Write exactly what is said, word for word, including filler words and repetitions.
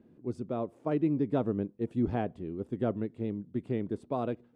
was about fighting the government if you had to, if the government came became despotic,